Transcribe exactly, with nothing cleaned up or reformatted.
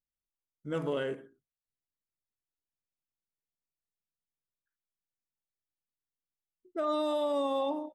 No, pues, no.